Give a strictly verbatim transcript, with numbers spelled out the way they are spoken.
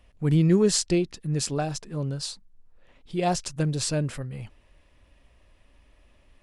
When he knew his state in this last illness, he asked them to send for me.